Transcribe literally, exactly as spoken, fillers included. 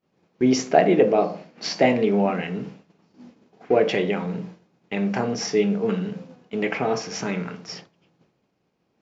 We studied about Stanley Warren, Hua Chai-yong, and Tan Sin-un in the class assignment.